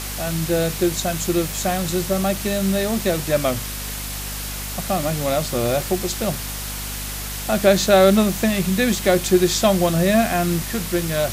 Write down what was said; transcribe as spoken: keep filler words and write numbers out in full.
and uh, do the same sort of sounds as they're making in the audio demo. I can't imagine what else they're there for, but still. Okay, so another thing you can do is go to this song one here, and could bring a